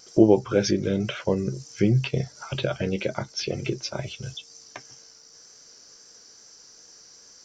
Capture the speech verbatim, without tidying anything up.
Oberpräsident von Vincke hatte einige Aktien gezeichnet.